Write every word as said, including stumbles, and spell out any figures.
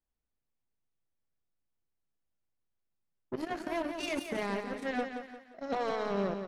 我觉得很有意思呀，就是，呃，